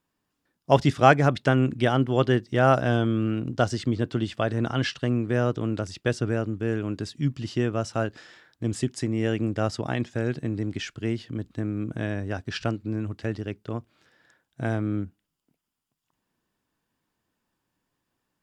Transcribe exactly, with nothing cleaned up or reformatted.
Auf die Frage habe ich dann geantwortet, ja, ähm, dass ich mich natürlich weiterhin anstrengen werde und dass ich besser werden will und das Übliche, was halt einem siebzehnjährigen da so einfällt in dem Gespräch mit einem äh, ja, gestandenen Hoteldirektor. Ähm,